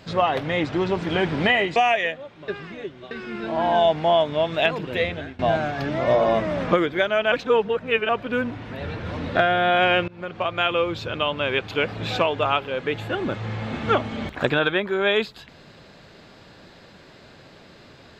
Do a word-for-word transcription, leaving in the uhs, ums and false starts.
Zwaai, Mees, doe alsof je leuk vindt. Mees, zwaaien! Oh man, wat een entertainer die man. Oh. Maar goed, we gaan nu naar school, nog even een appje doen. Uh, met een paar mellows en dan uh, weer terug. Dus ik zal daar uh, een beetje filmen. Ja. Lekker naar de winkel geweest.